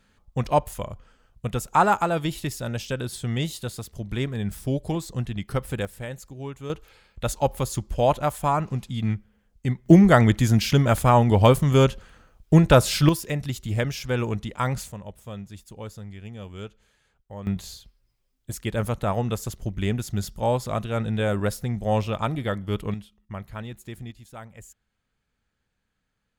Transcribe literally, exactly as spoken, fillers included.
und Opfer. Und das Aller, Allerwichtigste an der Stelle ist für mich, dass das Problem in den Fokus und in die Köpfe der Fans geholt wird, dass Opfer Support erfahren und ihnen im Umgang mit diesen schlimmen Erfahrungen geholfen wird und dass schlussendlich die Hemmschwelle und die Angst von Opfern, sich zu äußern, geringer wird. Und es geht einfach darum, dass das Problem des Missbrauchs, Adrian, in der Wrestling-Branche angegangen wird. Und man kann jetzt definitiv sagen, es